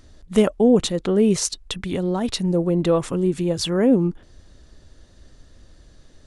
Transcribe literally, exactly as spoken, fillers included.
There ought at least to be a light in the window of Olivia's room.